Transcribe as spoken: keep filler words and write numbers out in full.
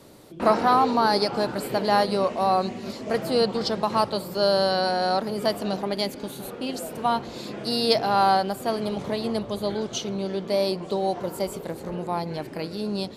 Програма, яку я представляю, працює дуже багато з організаціями громадянського суспільства і населенням України по залученню людей до процесів реформування в країні.